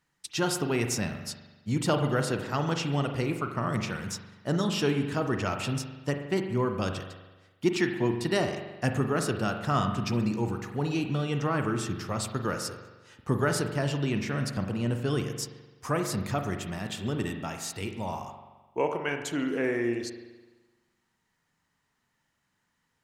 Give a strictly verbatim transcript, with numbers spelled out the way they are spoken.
Just the way it sounds. You tell Progressive how much you want to pay for car insurance, and they'll show you coverage options that fit your budget. Get your quote today at Progressive dot com to join the over twenty-eight million drivers who trust Progressive. Progressive Casualty Insurance Company and Affiliates. Price and coverage match limited by state law. Welcome into a